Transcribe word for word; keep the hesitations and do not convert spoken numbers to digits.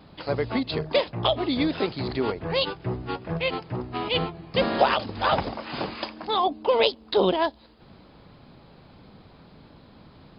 Clever creature. What do you think he's doing? Wow. Oh, great, Duda.